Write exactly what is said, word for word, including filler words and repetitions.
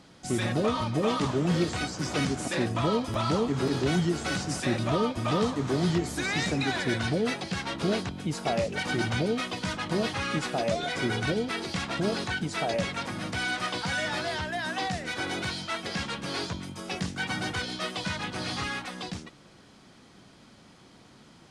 C'est bon, bon, et bon, il y a ce système de c'est bon, bon, et bon, et bon, il y a ce système bon, bon, et bon, il y a ce système de c'est bon pour Israël. C'est bon pour Israël. C'est bon pour Israël.